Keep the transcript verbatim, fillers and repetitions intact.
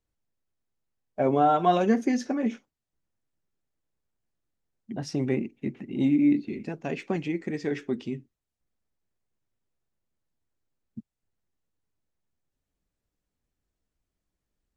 É uma, uma loja física mesmo. Assim, bem, e, e- e tentar expandir e crescer aos pouquinhos.